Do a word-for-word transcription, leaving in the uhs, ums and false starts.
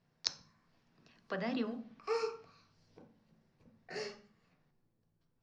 Подарю.